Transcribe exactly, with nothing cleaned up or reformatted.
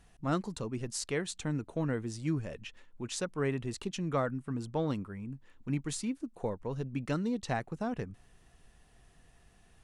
My Uncle Toby had scarce turned the corner of his yew hedge, which separated his kitchen garden from his bowling green, when he perceived the corporal had begun the attack without him.